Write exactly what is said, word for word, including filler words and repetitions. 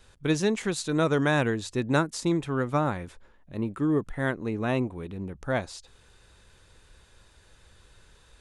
But his interest in other matters did not seem to revive, and he grew apparently languid and depressed.